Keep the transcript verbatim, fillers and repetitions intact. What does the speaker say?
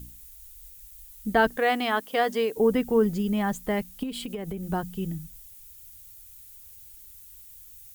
डाक्टरै ने आखेआ जे ओह्दे कोल जीने आस्तै किश गै दिन बाकी न।